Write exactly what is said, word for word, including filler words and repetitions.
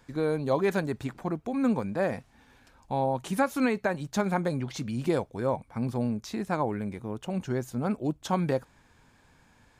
지금 여기에서 이제 빅사를 뽑는 건데 어, 기사 수는 일단 이천삼백육십이 개였고요. 방송 칠 사가 올린 게 그 총 조회수는 오천백.